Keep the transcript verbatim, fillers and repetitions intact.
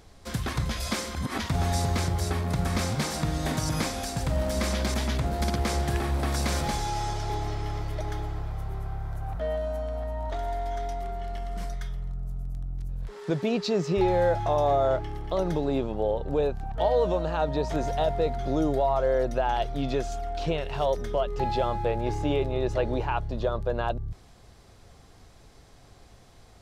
The beaches here are unbelievable. With all of them have just this epic blue water that you just can't help but to jump in. You see it and you're just like, we have to jump in that.